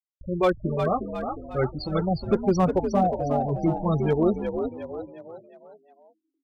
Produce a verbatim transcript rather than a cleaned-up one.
On combat qui va, qui sont maintenant très très importants en deux point zéro.